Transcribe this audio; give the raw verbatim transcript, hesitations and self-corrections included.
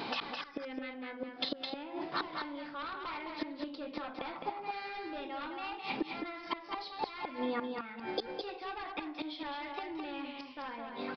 تقصیر من نبود که حالا میخوام براتون یه کتاب بخونم به نام تنفسش برمیآیم. این کتاب از انتشارات مهرسال